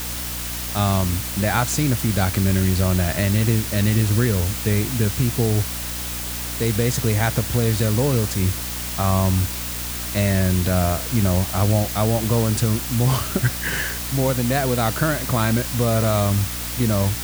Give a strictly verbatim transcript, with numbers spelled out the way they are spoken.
Um, I've seen a few documentaries on that, and it is and it is real. They the people they basically have to pledge their loyalty. Um, and uh, you know, I won't I won't go into more more than that with our current climate, but um, you know,